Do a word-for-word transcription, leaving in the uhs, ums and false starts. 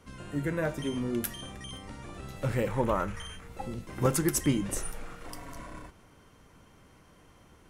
You're gonna have to do a move. Okay, hold on. Let's look at speeds.